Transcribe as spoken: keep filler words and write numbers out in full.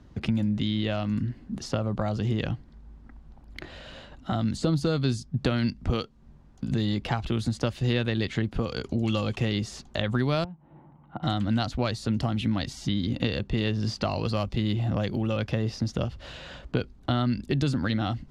looking in the, um, the server browser here. Um, some servers don't put the capitals and stuff here. They literally put it all lowercase everywhere. Um, and that's why sometimes you might see it appears as Star Wars R P, like all lowercase and stuff. But um, it doesn't really matter.